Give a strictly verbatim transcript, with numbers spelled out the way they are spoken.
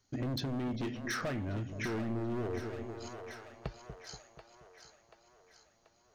Intermediate trainer during the war.